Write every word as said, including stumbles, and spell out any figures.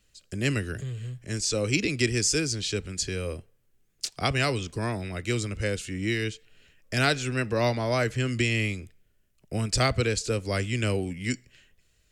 an immigrant. Mm-hmm. And so he didn't get his citizenship until, I mean, I was grown. Like, it was in the past few years. And I just remember all my life him being on top of that stuff. Like, you know, you